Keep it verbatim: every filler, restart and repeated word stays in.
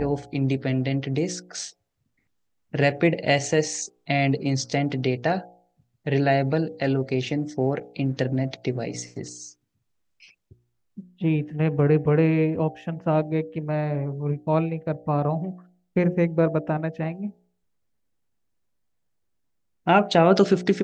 of independent disks, rapid access and instant data, reliable allocation for internet devices। जी इतने बड़े बड़े options आ गए कि मैं रिकॉल नहीं कर पा रहा हूँ, फिर से एक बार बताना चाहेंगे? आप चाहो तो फिफ्टी